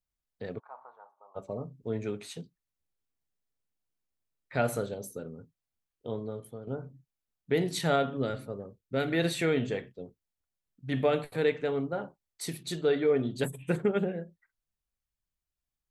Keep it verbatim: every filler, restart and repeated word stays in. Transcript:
E, bu kas ajanslarına falan oyunculuk için. Kas ajanslarına. Ondan sonra beni çağırdılar falan. Ben bir ara şey oynayacaktım. Bir banka reklamında çiftçi dayı oynayacaktım.